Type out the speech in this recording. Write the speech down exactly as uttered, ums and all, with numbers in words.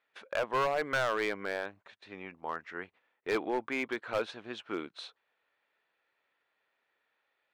"If ever I marry a man," continued Marjorie, "it will be because of his boots."